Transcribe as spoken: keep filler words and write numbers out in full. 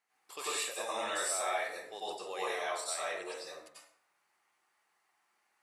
pushed the owner aside and pulled the boy outside with him.